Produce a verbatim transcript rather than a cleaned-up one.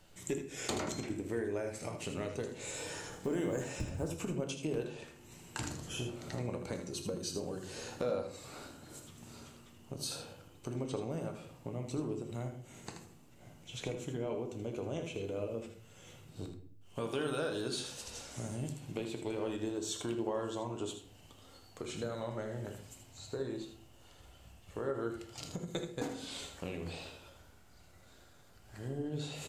This could be the very last option right there. But anyway, that's pretty much it. I'm going to paint this base, don't worry. Uh, that's pretty much a lamp when I'm through with it now. Just got to figure out what to make a lampshade out of. Well, there that is. All right. Basically, all you did is screw the wires on and just push it down on there and it stays forever. Anyway, there's